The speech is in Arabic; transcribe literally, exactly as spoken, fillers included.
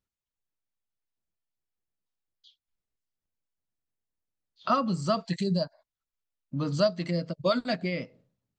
اه بالظبط كده. بالظبط كده. طب بقول لك ايه،